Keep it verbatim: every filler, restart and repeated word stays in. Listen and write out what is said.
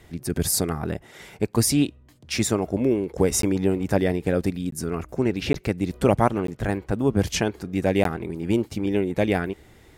utilizzo personale, e così ci sono comunque sei milioni di italiani che la utilizzano. Alcune ricerche addirittura parlano di trentadue per cento di italiani, quindi venti milioni di italiani